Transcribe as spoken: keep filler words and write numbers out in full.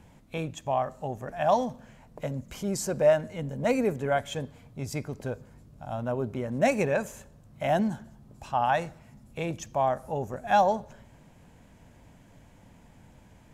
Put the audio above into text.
h bar over L, and P sub n in the negative direction is equal to, uh, that would be a negative n pi h bar over L.